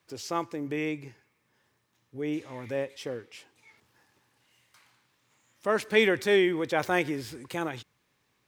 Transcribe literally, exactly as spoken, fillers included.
to something big. We are that church. First Peter two, which I think is kind of